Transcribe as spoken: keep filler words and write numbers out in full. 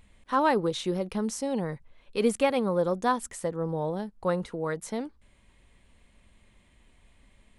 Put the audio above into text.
"How I wish you had come sooner. It is getting a little dusk," said Romola, going towards him.